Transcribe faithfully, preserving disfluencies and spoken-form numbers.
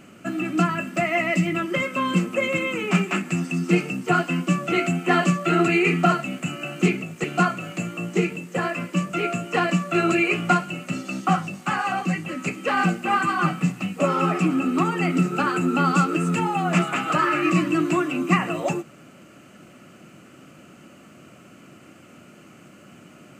Under my bed in a limousine. Tick tock, tick tock, gooey bop. Tick tick bop, tick tock, tick tock, gooey bop. Oh oh, it's a tick tock rock. Four in the morning, my mama snores. Five in the morning, cattle.